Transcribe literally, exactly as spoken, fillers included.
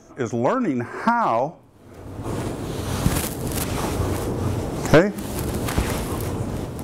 is learning how, okay,